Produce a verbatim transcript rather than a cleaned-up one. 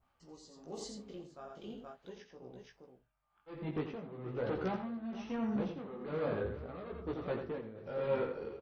восемь восемь три два три точка ру. Это ни о чем. Только мы начнем, начнем разговаривать. А народ просто хотел.